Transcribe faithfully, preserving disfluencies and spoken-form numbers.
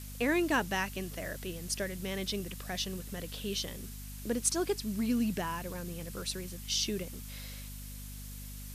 Erin got back in therapy and started managing the depression with medication, but it still gets really bad around the anniversaries of his shooting.